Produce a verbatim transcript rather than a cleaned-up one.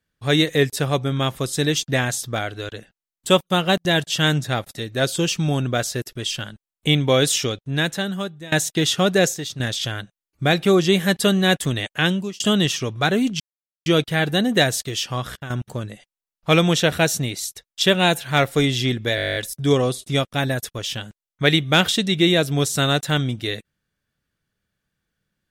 های التهاب مفاصلش دست برداره تا فقط در چند هفته دستاش منبسط بشن. این باعث شد نه تنها دستکش ها دستش نشن، بلکه اوجی حتی نتونه انگشتانش رو برای جا کردن دستکش ها خم کنه. حالا مشخص نیست چقدر حرفای ژیلبرت درست یا غلط باشن، ولی بخش دیگه ای از مستند هم میگه